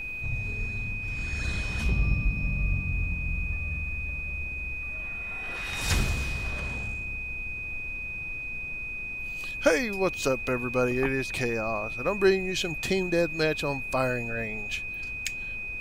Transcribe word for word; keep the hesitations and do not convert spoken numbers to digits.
Hey, what's up everybody? It is Chaos, and I'm bringing you some Team Deathmatch on Firing Range.